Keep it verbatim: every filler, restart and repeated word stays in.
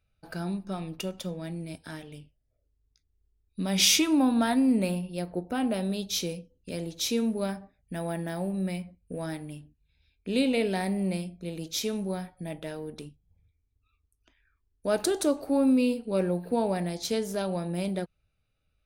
akampa mtoto wa nne ale. Mashimo manne ya kupanda miche yalichimbwa na wanaume wane. Lile la nne lilichimbwa na Daudi. Watoto kumi waliokuwa wanacheza wameenda